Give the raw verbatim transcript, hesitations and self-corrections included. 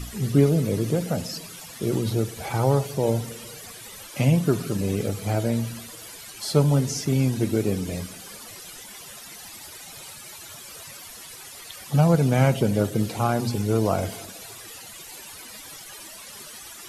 really made a difference. It was a powerful anchor for me of having someone seeing the good in me. And I would imagine there have been times in your life